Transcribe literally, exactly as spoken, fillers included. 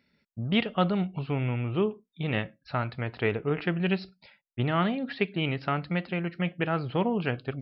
Bir adım uzunluğumuzu yine santimetre ile ölçebiliriz. Binanın yüksekliğini santimetre ile ölçmek biraz zor olacaktır.